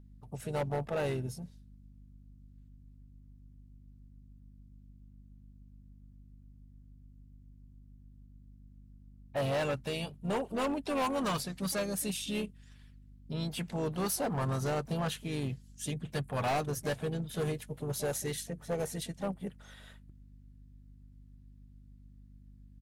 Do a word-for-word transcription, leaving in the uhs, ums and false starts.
um final bom pra eles, né? É, ela tem. Não, não é muito longa não. Você consegue assistir em tipo duas semanas. Ela tem acho que cinco temporadas. Dependendo do seu ritmo que você assiste, você consegue assistir tranquilo.